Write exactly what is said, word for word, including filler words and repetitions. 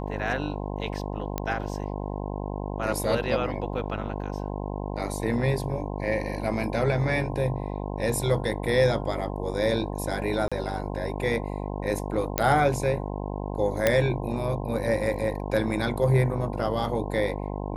literal explotarse para poder llevar un poco de pan a la casa. Así mismo, eh, lamentablemente es lo que queda para poder salir adelante. Hay que explotarse, coger uno, eh, eh, eh, terminar cogiendo unos trabajos que